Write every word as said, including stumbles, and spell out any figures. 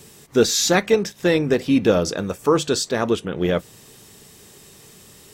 The second thing that he does, and the first establishment we have